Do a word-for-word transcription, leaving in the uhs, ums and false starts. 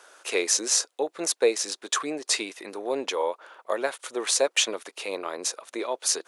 cases, open spaces between the teeth in the one jaw are left for the reception of the canines of the opposite